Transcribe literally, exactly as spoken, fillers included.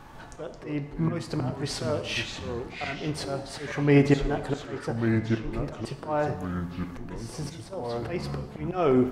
but the most amount of research um, into social media and that kind of data conducted by businesses themselves. Facebook, we know